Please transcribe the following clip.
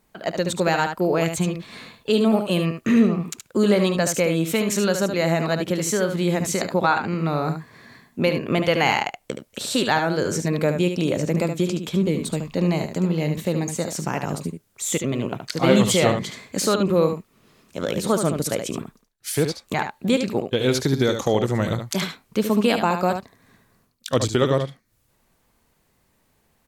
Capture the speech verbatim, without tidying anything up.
at den skulle være ret god, og jeg tænkte, endnu en udlænding, der skal i fængsel, og så bliver han radikaliseret, fordi han ser Koranen, og... Men, men den er helt anderledes, så den gør virkelig, altså den gør virkelig kæmpe indtryk. Den, er, den vil jeg anbefale, man ser, så var et afsnit sytten minutter. Så det er lige til at, jeg så den på, jeg ved ikke, jeg tror, jeg så den på tre timer. Fedt. Ja, virkelig god. Jeg elsker de der korte formater. Ja, det fungerer bare godt. Og de spiller godt?